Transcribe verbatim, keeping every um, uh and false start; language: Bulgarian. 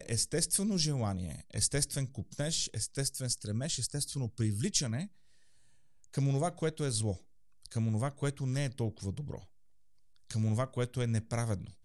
естествено желание, естествен купнеж, естествен стремеж, естествено привличане към онова, което е зло, към онова, което не е толкова добро, към онова, което е неправедно,